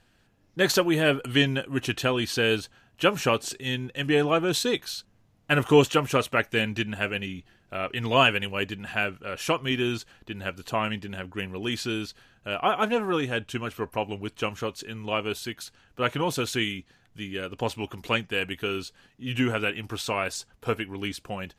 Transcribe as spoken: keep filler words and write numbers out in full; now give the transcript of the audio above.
Next up we have Vin Riccitelli says, jump shots in N B A Live oh six. And of course, jump shots back then didn't have any, uh, in live anyway, didn't have uh, shot meters, didn't have the timing, didn't have green releases. Uh, I, I've never really had too much of a problem with jump shots in Live oh six, but I can also see the uh, the possible complaint there because you do have that imprecise, perfect release point,